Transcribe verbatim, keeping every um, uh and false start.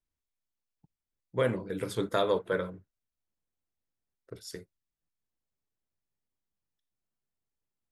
Bueno, el resultado, pero, pero sí.